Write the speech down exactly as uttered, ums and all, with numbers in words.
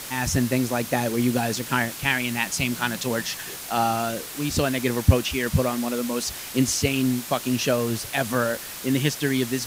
and things like that, where you guys are car carrying that same kind of torch. Uh, we saw Negative Approach here put on one of the most insane fucking shows ever in the history of this